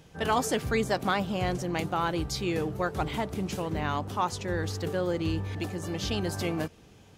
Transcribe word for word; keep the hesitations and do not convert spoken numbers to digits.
But it also frees up my hands and my body to work on head control now, posture, stability, because the machine is doing the